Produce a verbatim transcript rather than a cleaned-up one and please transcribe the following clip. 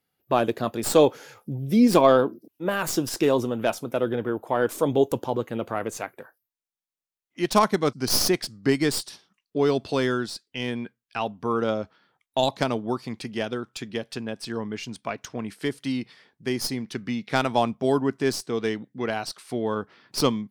by the company. So these are massive scales of investment that are going to be required from both the public and the private sector. You talk about the six biggest oil players in Alberta all kind of working together to get to net zero emissions by twenty fifty. They seem to be kind of on board with this, though they would ask for some